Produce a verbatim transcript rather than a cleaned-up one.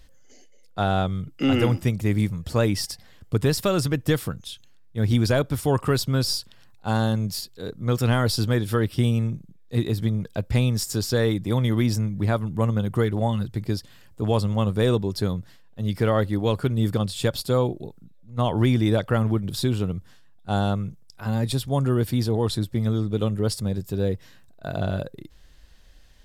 Um, mm. I don't think they've even placed. But this fella's a bit different. You know, he was out before Christmas, and uh, Milton Harris has made it very keen. It has been at pains to say the only reason we haven't run him in a Grade One is because there wasn't one available to him. And you could argue, well, couldn't he have gone to Chepstow? Well, not really. That ground wouldn't have suited him. Um, and I just wonder if he's a horse who's being a little bit underestimated today. Uh,